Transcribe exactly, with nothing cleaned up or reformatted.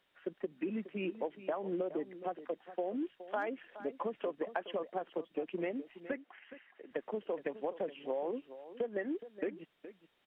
acceptability of downloaded passport forms. Five, the cost of the actual passport document. Six, the cost of the voter's roll. Seven,